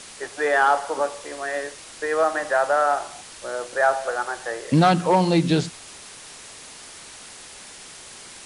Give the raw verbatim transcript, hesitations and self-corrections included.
इसलिए आपको भक्तिमय सेवा में ज़्यादा प्रयास लगाना चाहिए. Not only just